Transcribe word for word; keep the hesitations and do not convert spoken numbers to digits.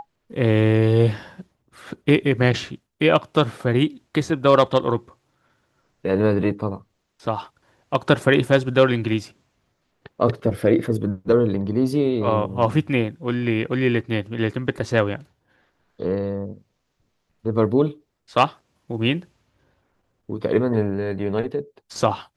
إيه ف- ايه إيه ماشي، ايه اكتر فريق كسب دوري ابطال اوروبا؟ ريال مدريد طبعا. صح. اكتر فريق فاز بالدوري الانجليزي؟ اكتر فريق فاز بالدوري الانجليزي. اه هو في اتنين، قول لي قول لي الاثنين الاثنين بالتساوي يعني. آه، ليفربول. صح. ومين؟ وتقريبا ال- اليونايتد. صح.